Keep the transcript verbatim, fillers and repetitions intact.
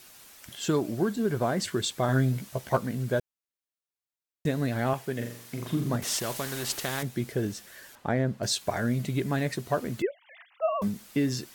So, words of advice for aspiring apartment investors. Incidentally, I often include myself under this tag because I am aspiring to get my next apartment deal. Um, is